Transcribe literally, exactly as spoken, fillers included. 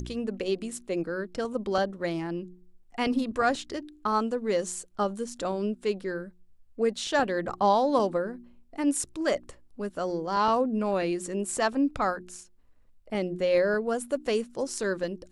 stroking the baby's finger till the blood ran, and he brushed it on the wrists of the stone figure, which shuddered all over and split with a loud noise in seven parts. And there was the faithful servant